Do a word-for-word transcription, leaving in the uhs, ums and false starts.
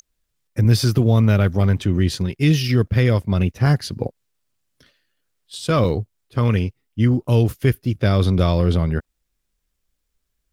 and this is the one that I've run into recently, is your payoff money taxable? So, Tony, you owe fifty thousand dollars on your